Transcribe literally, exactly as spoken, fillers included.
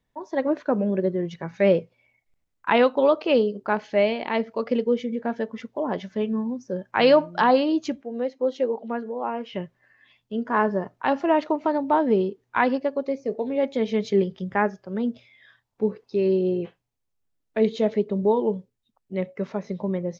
Nossa, será que vai ficar bom um brigadeiro de café? Aí eu coloquei o café, aí ficou aquele gostinho de café com chocolate. Eu falei, nossa. Aí eu, Hum. aí, tipo, meu esposo chegou com mais bolacha em casa. Aí eu falei, acho que eu vou fazer um pavê. Aí o que que aconteceu? Como já tinha chantilly aqui em casa também, porque a gente tinha feito um bolo, né? Porque eu faço encomenda assim